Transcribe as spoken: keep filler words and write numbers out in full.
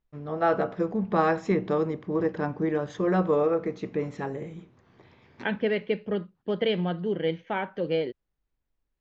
Non ha da preoccuparsi e torni pure tranquillo al suo lavoro che ci pensa lei. Anche perché pro- potremmo addurre il fatto che